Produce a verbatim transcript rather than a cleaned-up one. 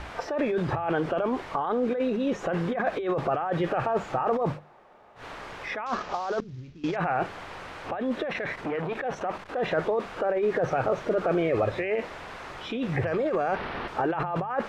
बक्सर् युद्धानन्तरम् आङ्ग्लैः सद्यः एव पराजितः सार्वभौमः शाह् आलम् द्वितीयः पञ्चषष्ट्यधिकसप्तशतोत्तरैकसहस्रतमे वर्षे शीघ्रमेव अलाहाबाद्